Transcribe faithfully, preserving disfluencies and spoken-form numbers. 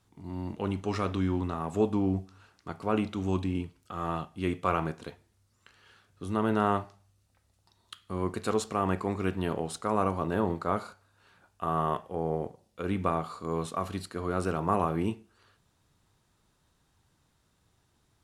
Oni požadujú na vodu, na kvalitu vody a jej parametre. To znamená, keď sa rozprávame konkrétne o skalároch a neónkach a o rybách z afrického jazera Malawi,